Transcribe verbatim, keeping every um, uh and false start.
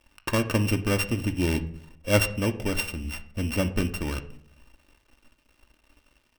Play comes abreast of the game, ask no questions, and jump into it.